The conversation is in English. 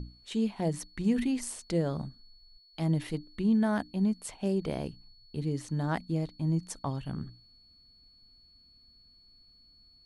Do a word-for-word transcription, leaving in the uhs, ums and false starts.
She has beauty still, and if it be not in its heyday, it is not yet in its autumn.